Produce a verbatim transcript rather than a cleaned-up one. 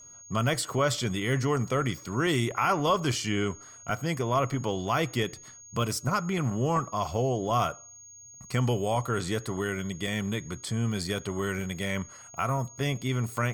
My next question, the Air Jordan thirty-three. I love the shoe. I think a lot of people like it, but it's not being worn a whole lot. Kemba Walker is yet to wear it in the game. Nick Batum is yet to wear it in the game. I don't think even Frank